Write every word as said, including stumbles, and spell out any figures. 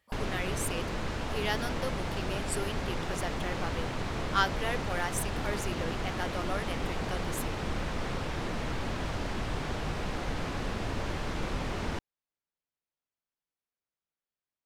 Sonari set হীৰানন্দ মুকিমে Jain তীৰ্থযাত্ৰাৰ বাবে আগ্ৰাৰ পৰা শিখৰজীলৈ এটা দলৰ নেতৃত্ব দিছিল।